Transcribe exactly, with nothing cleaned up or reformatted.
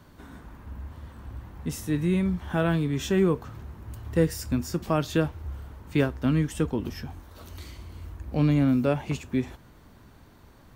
İstediğim herhangi bir şey yok. Tek sıkıntısı parça fiyatlarının yüksek oluşu. Onun yanında hiçbir